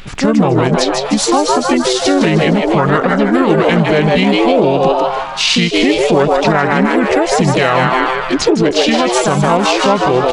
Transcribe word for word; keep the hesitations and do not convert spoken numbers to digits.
For a moment, he saw something stirring in the corner of the room, and then behold, she came forth dragging her dressing gown, into which she had somehow struggled.